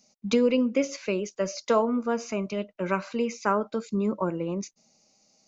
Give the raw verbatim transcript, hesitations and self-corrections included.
During this phase the storm was centered roughly south of New Orleans.